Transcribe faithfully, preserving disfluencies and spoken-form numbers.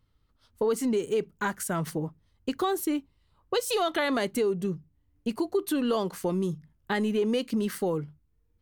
for wetin the ape ask am for. E come say, wetin you wan carry my tail do? E kuku too long for me and e dey make me fall.